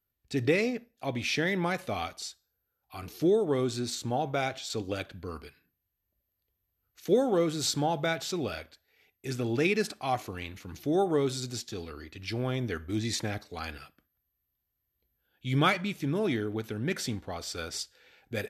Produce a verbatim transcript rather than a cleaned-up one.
Today, I'll be sharing my thoughts on Four Roses Small Batch Select Bourbon. Four Roses Small Batch Select is the latest offering from Four Roses Distillery to join their boozy snack lineup. You might be familiar with their mixing process that